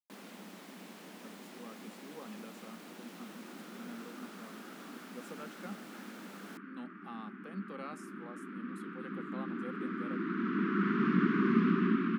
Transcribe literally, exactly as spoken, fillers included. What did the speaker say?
sú aké sú a nedá sa zasadačka. No a tento raz vlastne musím poďakovať chalanom z Airbnb,